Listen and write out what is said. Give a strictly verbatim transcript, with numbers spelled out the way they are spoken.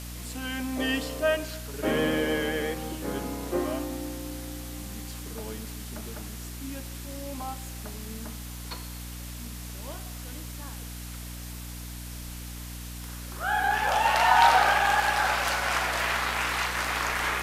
nicht entsprechen kann. Mit freundlichem Gruß, dir Thomas B. So soll es sein.